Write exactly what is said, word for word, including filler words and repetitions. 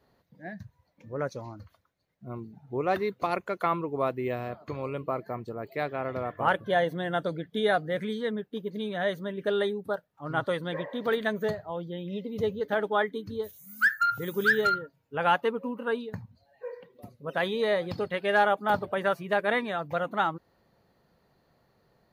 है? भोला चौहान। भोला जी, पार्क का काम रुकवा दिया है, आपके मोहल्ले में पार्क काम चला, क्या कारण रहा? पार्क क्या है, इसमें ना तो गिट्टी है, आप देख लीजिए मिट्टी कितनी है इसमें निकल रही ऊपर, और ना तो इसमें गिट्टी पड़ी ढंग से, और ये ईंट भी देखिए थर्ड क्वालिटी की है, बिल्कुल ही है, लगाते भी टूट रही है। बताइए, ये तो ठेकेदार अपना तो पैसा सीधा करेंगे और बरतना हम